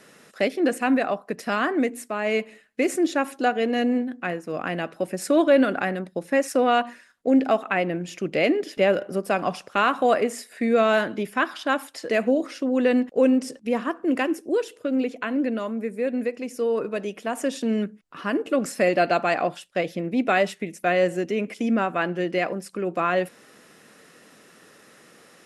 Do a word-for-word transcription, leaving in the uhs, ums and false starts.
sprechen. Das haben wir auch getan mit zwei Wissenschaftlerinnen, also einer Professorin und einem Professor und auch einem Student, der sozusagen auch Sprachrohr ist für die Fachschaft der Hochschulen. Und wir hatten ganz ursprünglich angenommen, wir würden wirklich so über die klassischen Handlungsfelder dabei auch sprechen, wie beispielsweise den Klimawandel, der uns global